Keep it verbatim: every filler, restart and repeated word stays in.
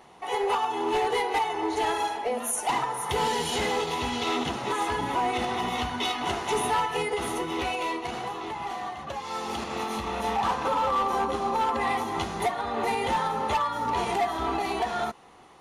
It's as good as you, I'm afraid, just like it is to me. I go over the red, down me down, down me down, me down.